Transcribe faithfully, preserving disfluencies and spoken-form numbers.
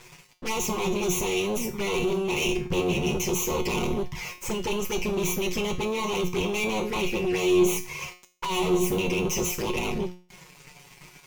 Also other signs that you might be needing to slow down. Some things that can be sneaking up in your life that you may not recognize as needing to slow down.